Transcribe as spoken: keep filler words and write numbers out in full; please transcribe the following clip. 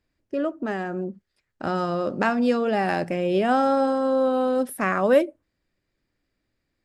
cái lúc mà ờ, bao nhiêu là cái ờ, pháo ấy.